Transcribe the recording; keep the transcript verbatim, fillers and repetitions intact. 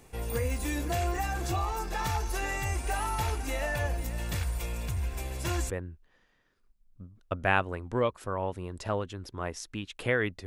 汇聚能量冲到最高点 Been a babbling brook for all the intelligence my speech carried to